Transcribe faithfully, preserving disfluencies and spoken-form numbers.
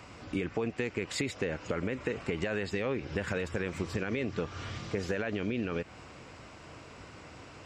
Y el puente que existe actualmente, que ya desde hoy deja de estar en funcionamiento, que es del año mil novecientos